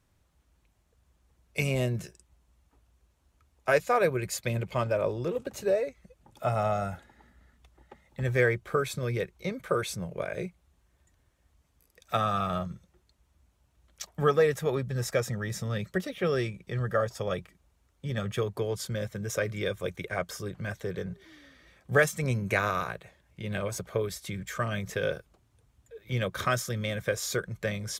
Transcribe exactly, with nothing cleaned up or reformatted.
And I thought I would expand upon that a little bit today, uh, in a very personal yet impersonal way, um, related to what we've been discussing recently, particularly in regards to, like, you know, Joel Goldsmith and this idea of, like, the absolute method and resting in God, you know, as opposed to trying to, you know, constantly manifest certain things